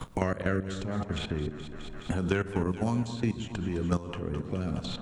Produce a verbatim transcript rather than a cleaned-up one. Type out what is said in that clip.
our aristocracy had therefore long ceased to be a military class.